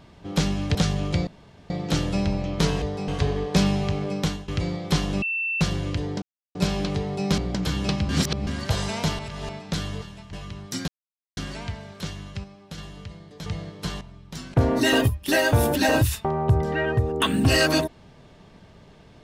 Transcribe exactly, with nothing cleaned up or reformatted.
Left, left, left. I'm never